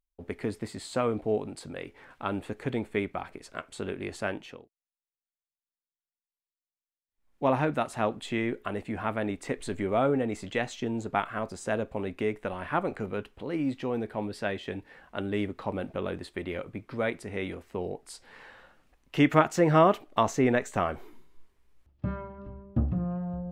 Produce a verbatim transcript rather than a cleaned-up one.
because this is so important to me, and for cutting feedback it's absolutely essential. Well, I hope that's helped you, and if you have any tips of your own, any suggestions about how to set up on a gig that I haven't covered, please join the conversation and leave a comment below this video. It would be great to hear your thoughts. Keep practicing hard. I'll see you next time.